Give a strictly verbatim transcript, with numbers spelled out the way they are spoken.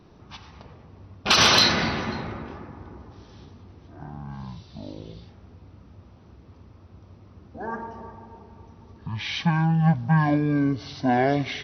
What? You seem to be old-fashioned.